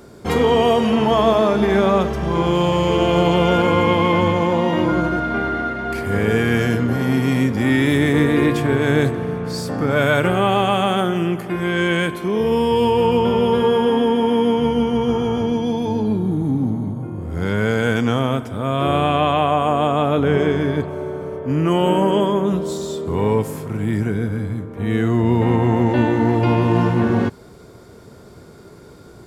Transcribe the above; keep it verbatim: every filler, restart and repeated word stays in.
Non soffrire più.